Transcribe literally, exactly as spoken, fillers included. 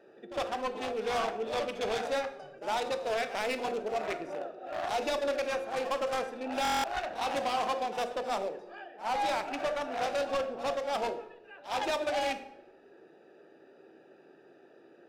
সামগ্ৰী মূল্য বৃদ্ধি হৈছে, ৰাইজে তহে কাঁহী মধুসূদন দেখিছে। আজি আপোনালোকে চাৰিশ টকাৰ চিলিণ্ডাৰ আজি বাৰশ পঞ্চাছ টকা হ'ল, আজি আশী টকা মিঠাতেল গৈ দুশ টকা হ'ল। আজি আপোনালোকে